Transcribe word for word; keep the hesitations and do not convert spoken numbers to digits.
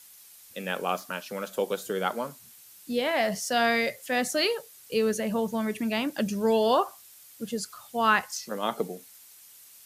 in that last match. You want to talk us through that one? Yeah. So firstly, it was a Hawthorn Richmond game, a draw, which is quite remarkable.